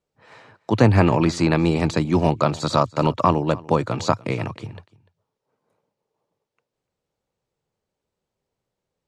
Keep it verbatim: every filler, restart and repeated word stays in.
kuten hän oli siinä miehensä Juhon kanssa saattanut alulle poikansa Eenokin.